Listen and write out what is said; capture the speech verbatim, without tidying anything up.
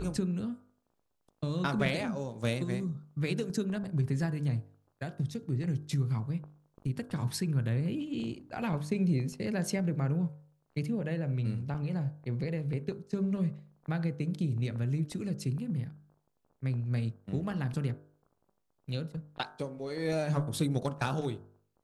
tượng trưng nữa. Ờ, à vé à? Ồ, vé, ừ, vé. Vé tượng trưng đó mẹ. Mình thấy ra đây nhảy đã tổ chức biểu diễn ở trường học ấy, thì tất cả học sinh ở đấy đã là học sinh thì sẽ là xem được mà, đúng không? Cái thứ ở đây là mình ừ. tao nghĩ là cái vé này vé tượng trưng thôi, mang cái tính kỷ niệm và lưu trữ là chính ấy mẹ. Mình mày cố ừ. mà làm cho đẹp, nhớ chưa? Tặng cho mỗi học sinh một con cá hồi.